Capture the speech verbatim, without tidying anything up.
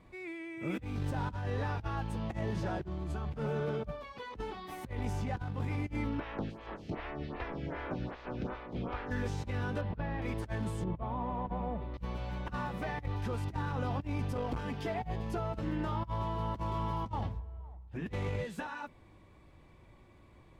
Rita la rate, elle jalouse un peu Félicia brime. Le chien de père il traîne souvent avec Oscar l'ornithorynque étonnant. Les